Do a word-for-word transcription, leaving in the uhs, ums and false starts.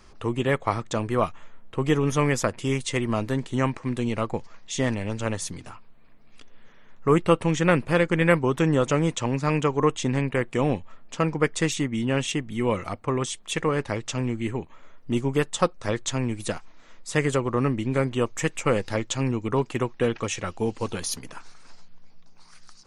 독일의 과학 장비와 독일 운송회사 디에이치엘이 만든 기념품 등이라고 씨엔엔은 전했습니다. 로이터 통신은 페레그린의 모든 여정이 정상적으로 진행될 경우 천구백칠십이년 십이월 아폴로 십칠호의 달 착륙 이후 미국의 첫 달 착륙이자 세계적으로는 민간기업 최초의 달 착륙으로 기록될 것이라고 보도했습니다.